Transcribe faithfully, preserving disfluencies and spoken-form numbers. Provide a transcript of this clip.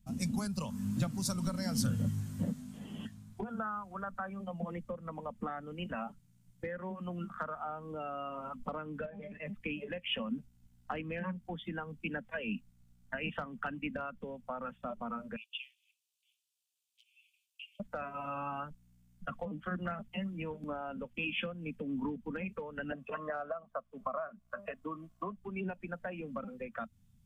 enkwentro dyan po sa lugar na yan, sir? Wala, wala tayong na-monitor na mga plano nila, pero nung nakaraang uh, barangay N F K election ay meron po silang pinatay na isang kandidato para sa barangay. At uh, na-confirm natin yung uh, location nitong grupo na ito na nandiyan nga lang sa Tuparan. Kasi doon, doon po nila pinatay yung barangay captain.